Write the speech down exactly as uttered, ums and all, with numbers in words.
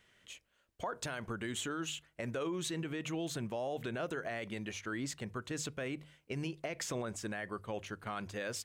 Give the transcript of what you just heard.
Part-time producers and those individuals involved in other ag industries can participate in the Excellence in Agriculture contest